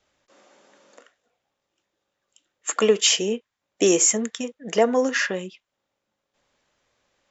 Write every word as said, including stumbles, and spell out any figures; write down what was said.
включи песенки для малышей